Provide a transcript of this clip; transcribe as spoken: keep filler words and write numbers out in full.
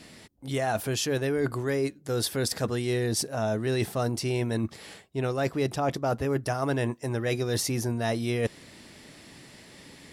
Yeah, for sure. They were great those first couple of years. Uh, really fun team. And, you know, like we had talked about, they were dominant in the regular season that year.